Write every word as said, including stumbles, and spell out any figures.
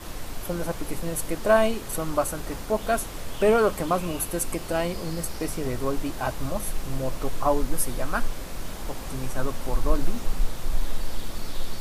son las aplicaciones que trae, son bastante pocas, pero lo que más me gusta es que trae una especie de Dolby Atmos, Moto Audio se llama, optimizado por Dolby.